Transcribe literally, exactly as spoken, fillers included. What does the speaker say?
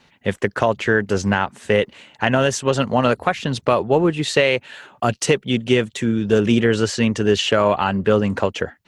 if the culture does not fit. I know this wasn't one of the questions, but what would you say a tip you'd give to the leaders listening to this show on building culture?